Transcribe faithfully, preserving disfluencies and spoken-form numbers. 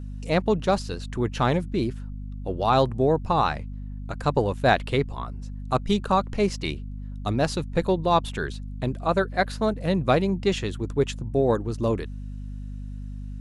ample justice to a chine of beef, a wild boar pie, a couple of fat capons, a peacock pasty, a mess of pickled lobsters, and other excellent and inviting dishes with which the board was loaded.